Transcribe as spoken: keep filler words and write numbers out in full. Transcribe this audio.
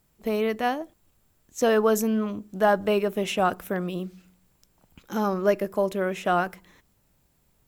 they hated that. So it wasn't that big of a shock for me, um, like a cultural shock.